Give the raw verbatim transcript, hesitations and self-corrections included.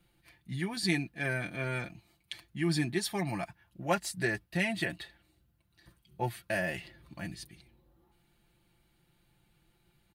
using uh, uh, using this formula, what's the tangent of A minus B?